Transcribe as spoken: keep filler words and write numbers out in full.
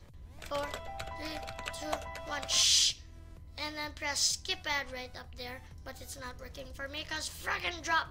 Four, three, two, one, shh. And then press skip ad right up there, but it's not working for me because friggin' drop